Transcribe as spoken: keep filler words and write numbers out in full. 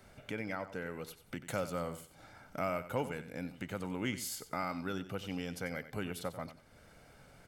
getting out there was because of uh, COVID and because of Luis um, really pushing me and saying, like, put your stuff on